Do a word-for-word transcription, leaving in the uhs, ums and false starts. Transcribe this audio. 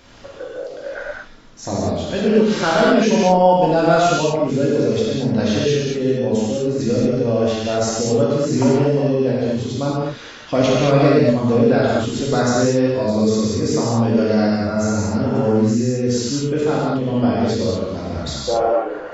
سلام. خیلی خبر شما به نظر شما تو روزهای گذشته منتشر شد که بازخورد زیادی داشت و سوالات زیادی دارید در خصوص. من خواهش می‌کنم اگر امکان دارید در خصوص بحث آزادسازی سهام ولایت و سهام واریز سود بفرمایید که من برای سوالات